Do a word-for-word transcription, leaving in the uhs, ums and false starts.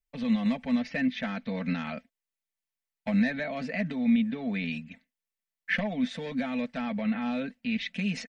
azon a napon a Szent Sátornál. A neve az edómi Doeg. Saul szolgálatában áll, és kész